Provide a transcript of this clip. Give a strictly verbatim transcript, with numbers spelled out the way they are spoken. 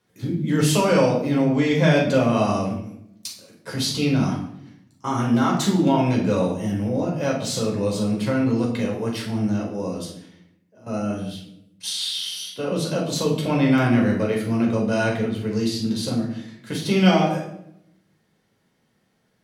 Your soil, you know, we had uh, Christina on not too long ago, and what episode was it? I'm trying to look at which one that was. Uh, that was episode twenty-nine, everybody, if you want to go back. It was released in December. Christina